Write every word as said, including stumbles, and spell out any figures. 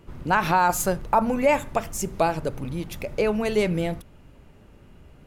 Na raça, a mulher participar da política é um elemento